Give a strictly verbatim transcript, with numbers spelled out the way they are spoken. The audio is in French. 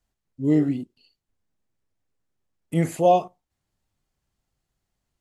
Oui, oui. Une fois,